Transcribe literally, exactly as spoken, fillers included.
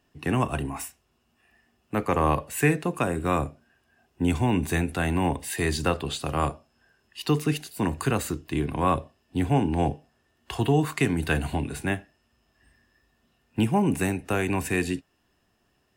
っていうのがあります。だから生徒会が日本全体の政治だとしたら、一つ一つのクラスっていうのは日本の都道府県みたいなもんですね。日本全体の政治